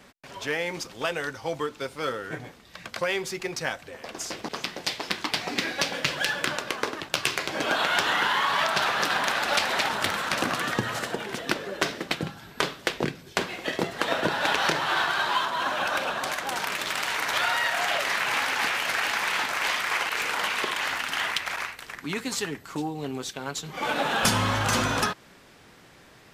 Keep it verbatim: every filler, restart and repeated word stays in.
James Leonard Hobart the third claims he can tap dance. Were you considered cool in Wisconsin?